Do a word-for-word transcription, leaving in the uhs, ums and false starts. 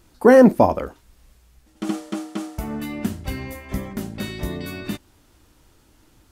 grandfather,